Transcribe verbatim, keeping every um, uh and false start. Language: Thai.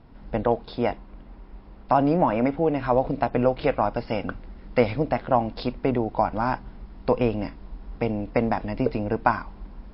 เป็นโรคเครียดตอนนี้หมอยังไม่พูดนะคะว่าคุณแตกเป็นโรคเครียด ร้อยเปอร์เซ็นต์ แต่ให้คุณแตกลองคิดไปดูก่อนว่าตัวเองเนี่ยเป็นเป็นแบบนั้นจริงๆหรือเปล่า